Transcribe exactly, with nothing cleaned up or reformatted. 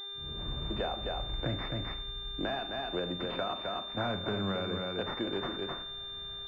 Good job, job. Thanks, thanks. Matt, Matt, ready to chop, chop? I've been ready, ready. Let's do this, this.